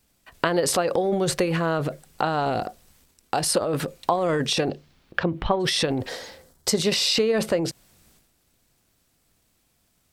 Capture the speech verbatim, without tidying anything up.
And it's like almost they have a, a sort of urge and compulsion to just share things.